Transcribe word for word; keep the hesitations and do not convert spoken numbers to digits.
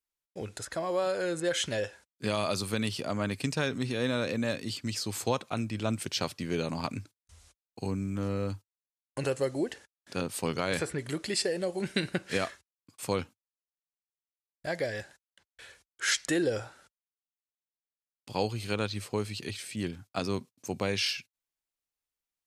Und das kam aber äh, sehr schnell. Ja, also wenn ich an meine Kindheit mich erinnere, erinnere ich mich sofort an die Landwirtschaft, die wir da noch hatten. Und, äh, Und das war gut? Da, voll geil. Ist das eine glückliche Erinnerung? Ja, voll. Ja, geil. Stille. Brauche ich relativ häufig echt viel. Also, wobei ich